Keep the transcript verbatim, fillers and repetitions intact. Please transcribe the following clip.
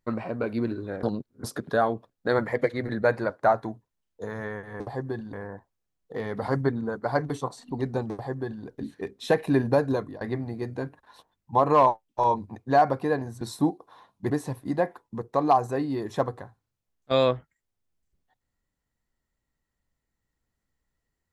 دايما بحب اجيب الماسك بتاعه، دايما بحب اجيب البدله بتاعته. أه بحب ال أه بحب ال بحب شخصيته جدا، بحب ال ال- شكل البدله بيعجبني جدا. مره آه، لعبه كده نزل السوق، بتلبسها في ايدك بتطلع زي شبكه. اه